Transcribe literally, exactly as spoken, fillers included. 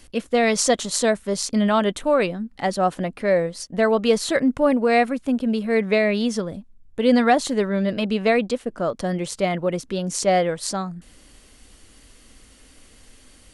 If there is such a surface in an auditorium, as often occurs, there will be a certain point where everything can be heard very easily, but in the rest of the room it may be very difficult to understand what is being said or sung.